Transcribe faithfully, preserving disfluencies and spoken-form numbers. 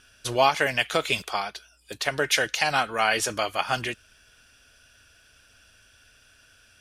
As water in a cooking pot, the temperature cannot rise above one hundred